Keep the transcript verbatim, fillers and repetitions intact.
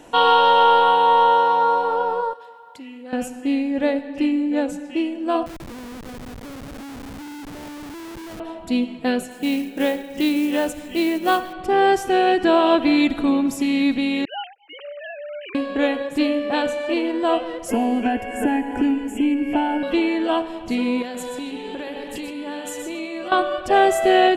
Dies irae, dies illa. Dies irae, dies illa. Teste David cum sibi. Dies illa. Solvet seclum sin favilla. Dies irae, dies illa. Teste